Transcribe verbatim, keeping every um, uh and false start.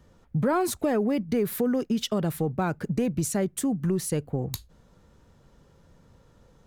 Brown square wey dey follow each other for back dey beside two blue circle.